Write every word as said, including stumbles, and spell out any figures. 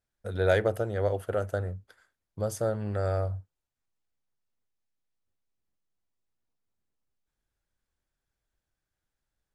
للعيبة تانية بقى وفرقة تانية. مثلا آه،